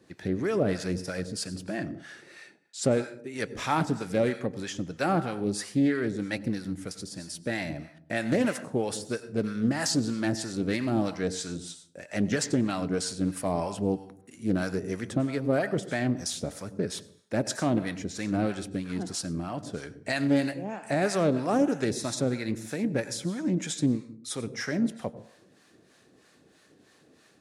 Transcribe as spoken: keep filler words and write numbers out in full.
P relays these days to send spam. So yeah, part of the value proposition of the data was here is a mechanism for us to send spam. And then, of course, the, the masses and masses of email addresses and just email addresses in files, well, you know, that every time you get Viagra spam, it's stuff like this. That's kind of interesting. They were just being used to send mail to. And then yeah. as I loaded this and I started getting feedback, some really interesting sort of trends pop up.